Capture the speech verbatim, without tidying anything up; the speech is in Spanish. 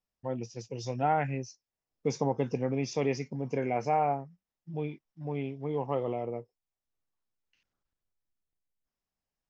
como de los tres personajes, pues como que el tener una historia así como entrelazada, muy, muy, muy buen juego, la verdad.